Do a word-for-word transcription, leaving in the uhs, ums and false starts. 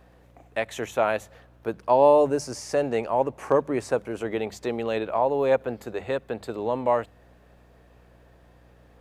exercise, but all this is sending, all the proprioceptors are getting stimulated all the way up into the hip and to the lumbar.